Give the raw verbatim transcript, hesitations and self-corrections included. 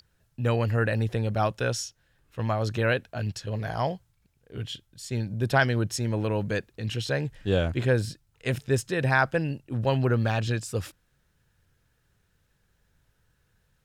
no one heard anything about this from Myles Garrett until now, which seemed the timing would seem a little bit interesting. Yeah. Because if this did happen, one would imagine it's the